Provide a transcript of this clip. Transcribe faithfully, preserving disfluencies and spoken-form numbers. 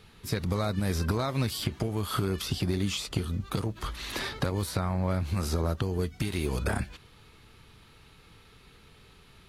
Это была одна из главных хиповых психоделических групп того самого золотого периода.